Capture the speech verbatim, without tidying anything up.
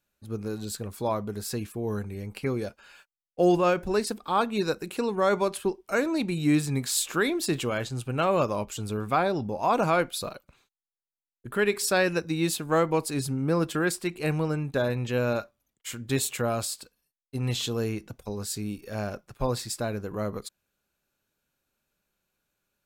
but they're just going to fly a bit of C four into you and kill you. Although police have argued that the killer robots will only be used in extreme situations where no other options are available. I'd hope so. The critics say that the use of robots is militaristic and will endanger tr- distrust. Initially, the policy uh, the policy stated that robots